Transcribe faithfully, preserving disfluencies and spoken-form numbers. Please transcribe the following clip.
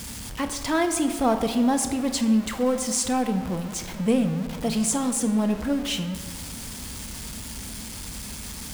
At times he thought that he must be returning towards his starting point, then that he saw someone approaching.